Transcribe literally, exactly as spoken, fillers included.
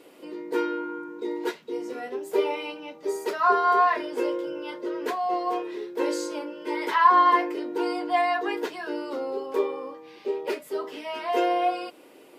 Is when I'm staring at the stars, looking at the moon, wishing that I could be there with you. It's okay.